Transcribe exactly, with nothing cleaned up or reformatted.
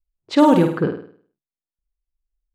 聴力。